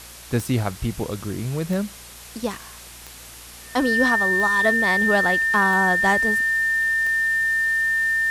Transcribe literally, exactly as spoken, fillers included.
Does he have people agreeing with him? Yeah. I mean, you have a lot of men who are like, uh, that does